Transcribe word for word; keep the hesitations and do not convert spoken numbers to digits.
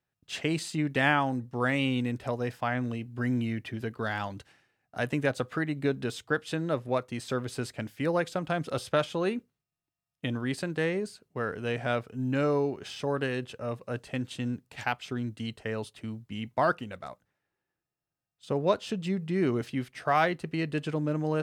chase you down brain until they finally bring you to the ground. I think that's a pretty good description of what these services can feel like sometimes, especially in recent days where they have no shortage of attention capturing details to be barking about. So what should you do if you've tried to be a digital minimalist